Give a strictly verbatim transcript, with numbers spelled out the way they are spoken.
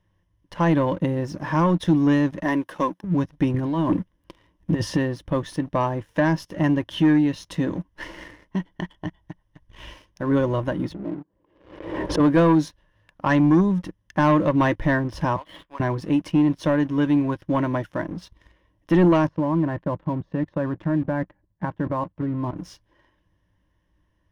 title is How to Live and Cope with Being Alone. This is posted by Fast and the Curious two. I really love that username. So it goes, I moved out of my parents' house when I was eighteen and started living with one of my friends. It didn't last long and I felt homesick, so I returned back after about three months.